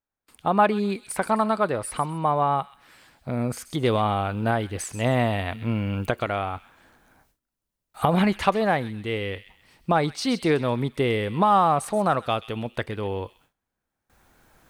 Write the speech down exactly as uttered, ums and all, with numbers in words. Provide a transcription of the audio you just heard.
あまり魚の中ではサンマは、うん、好きではないですね。うん、だからあまり食べないんで、まあいちいというのを見て、まあそうなのかって思ったけど、